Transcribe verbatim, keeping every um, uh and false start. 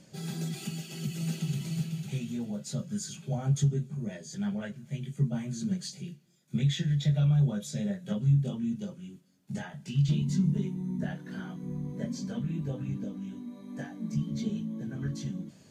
Hey, yo, what's up? This is Juan Tubic Perez, and I would like to thank you for buying this mixtape. Make sure to check out my website at w w w dot d j tubic dot com. That's w w w dot d j, the number two,